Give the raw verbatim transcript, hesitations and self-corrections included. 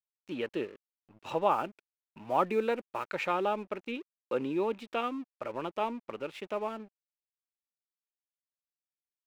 यत् भवान् माड्युलर् पाकशालां प्रति अनियोजितां प्रवणतां प्रदर्शितवान्।